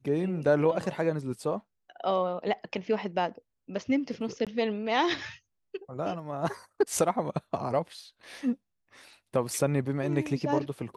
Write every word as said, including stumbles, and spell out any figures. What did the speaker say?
جيم ده اللي هو اخر حاجه نزلت صح؟ اه لا كان في واحد بعده بس نمت في نص الفيلم لا انا ما الصراحه ما اعرفش. طب استني، بما انك ليكي مش برضو عارفه. في